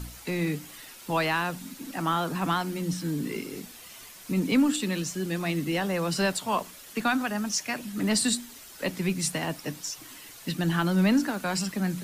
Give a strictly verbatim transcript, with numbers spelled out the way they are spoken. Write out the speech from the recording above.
øh, hvor jeg er meget, har meget min, sådan, øh, min emotionelle side med mig ind i det, jeg laver. Så jeg tror, det går ind på, hvordan man skal. Men jeg synes, at det vigtigste er, at, at hvis man har noget med mennesker at gøre, så skal man